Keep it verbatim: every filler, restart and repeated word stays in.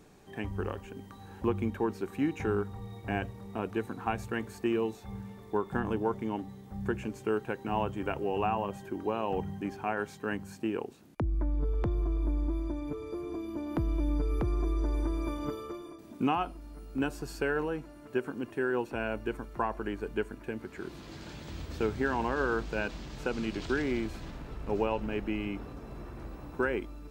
tank production. Looking towards the future at uh, different high-strength steels, we're currently working on friction stir technology that will allow us to weld these higher strength steels. Not necessarily. Different materials have different properties at different temperatures. So here on Earth at seventy degrees, a weld may be great.